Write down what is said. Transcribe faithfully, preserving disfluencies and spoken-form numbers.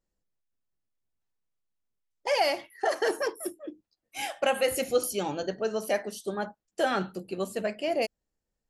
É, para ver se funciona. Depois você acostuma tanto que você vai querer.